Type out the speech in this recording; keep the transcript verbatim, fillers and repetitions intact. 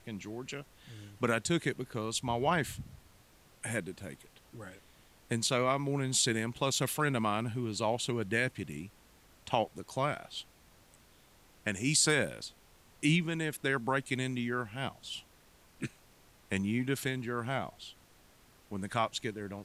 in Georgia, mm-hmm. but I took it because my wife had to take it. Right. And so I'm wanting to sit in, plus a friend of mine who is also a deputy taught the class. And he says, even if they're breaking into your house and you defend your house, when the cops get there, don't